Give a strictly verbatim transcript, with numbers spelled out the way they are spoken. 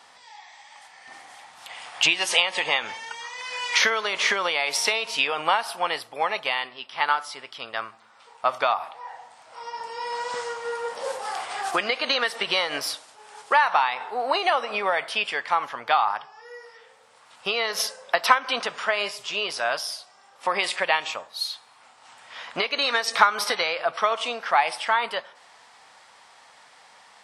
Jesus answered him, "Truly, truly, I say to you, unless one is born again, he cannot see the kingdom of God." When Nicodemus begins, "Rabbi, we know that you are a teacher come from God," he is attempting to praise Jesus for his credentials. Nicodemus comes today approaching Christ, trying to